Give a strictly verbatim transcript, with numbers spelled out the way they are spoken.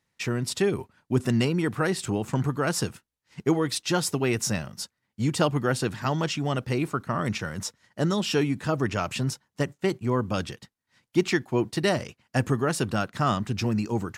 insurance too, with the Name Your Price tool from Progressive. It works just the way it sounds. You tell Progressive how much you want to pay for car insurance, and they'll show you coverage options that fit your budget. Get your quote today at progressive dot com to join the over